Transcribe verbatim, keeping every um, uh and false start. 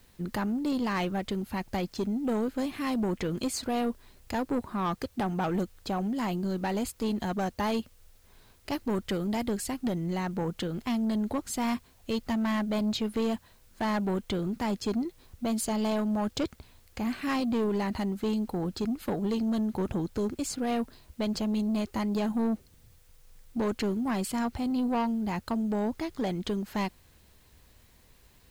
cấm đi lại và trừng phạt tài chính đối với hai bộ trưởng Israel, cáo buộc họ kích động bạo lực chống lại người Palestine ở bờ Tây. Các bộ trưởng đã được xác định là Bộ trưởng An ninh Quốc gia Itamar Ben-Gvir và Bộ trưởng Tài chính Bezalel Smotrich. Cả hai đều là thành viên của chính phủ liên minh của Thủ tướng Israel Benjamin Netanyahu. Bộ trưởng Ngoại giao Penny Wong đã công bố các lệnh trừng phạt